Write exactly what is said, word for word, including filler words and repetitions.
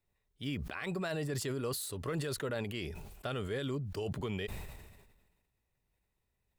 ఈ bank manager చెవిలో శుభ్రం చేసుకోవడానికి తన వేలు దోపుకుంది.